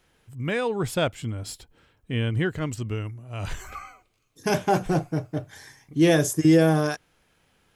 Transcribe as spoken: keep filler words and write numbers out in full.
Male receptionist in Here Comes the Boom. Uh. Yes, the uh,